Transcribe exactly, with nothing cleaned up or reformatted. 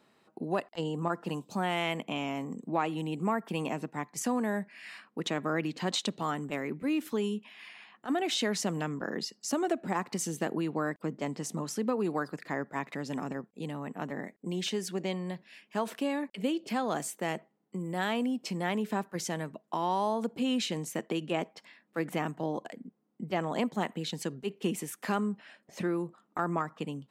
what a marketing plan and why you need marketing as a practice owner, which I've already touched upon very briefly, I'm going to share some numbers. Some of the practices that we work with, dentists mostly, but we work with chiropractors and other, you know, and other niches within healthcare, they tell us that ninety to ninety-five percent of all the patients that they get, for example, dental implant patients, so big cases, come through our marketing